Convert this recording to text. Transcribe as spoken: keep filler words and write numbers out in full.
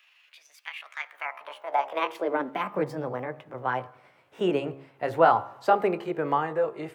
which is a special type of air conditioner that can actually run backwards in the winter to provide heating as well. Something to keep in mind though, if